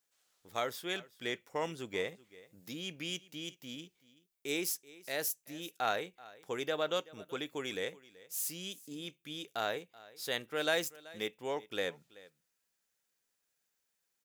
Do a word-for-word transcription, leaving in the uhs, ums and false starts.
Virtual প্লেটফৰ্মযোগে D B T T H S T I ফৰিদাবাদত মুকলি কৰিলে C E P আই centralised network লেব।